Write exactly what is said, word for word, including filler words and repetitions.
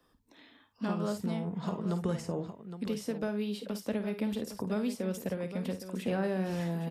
No vlastně, noblesou. Když se bavíš o starověkém Řecku, bavíš se o starověkém Řecku, že? Jo, jo, jo.